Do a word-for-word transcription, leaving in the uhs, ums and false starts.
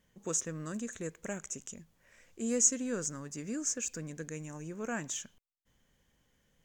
после многих лет практики, и я серьезно удивился, что не догонял его раньше.